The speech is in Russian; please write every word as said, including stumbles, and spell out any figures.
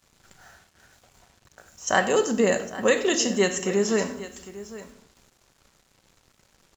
салют сбер выключи детский режим